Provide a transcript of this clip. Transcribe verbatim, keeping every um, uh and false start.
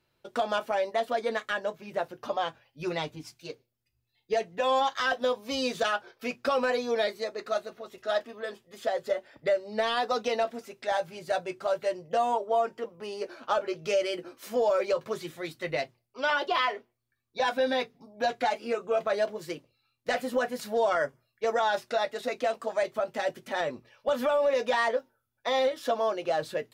come a foreign. That's why you don't have no visa to come to United States. You don't have no visa to come to the United States because the pussy clad people decide to them not go get no pussy clad visa because they don't want to be obligated for your pussy freeze to death. No, girl. You have to make blood clot here grow up on your pussy. That is what it's for. Your ass clot so you can cover it from time to time. What's wrong with you, girl? Eh? Some only girl sweat.